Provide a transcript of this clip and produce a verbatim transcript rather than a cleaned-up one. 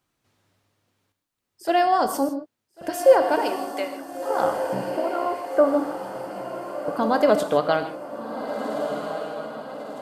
それはその私やから言ってんのか、この人のかまではちょっとわからん。